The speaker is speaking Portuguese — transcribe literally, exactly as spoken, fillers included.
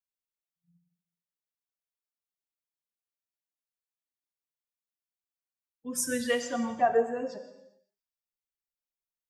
O S U S deixa muito a desejar.